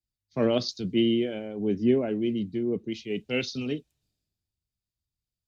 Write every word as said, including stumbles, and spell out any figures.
for us to be uh, with you. I really do appreciate personally.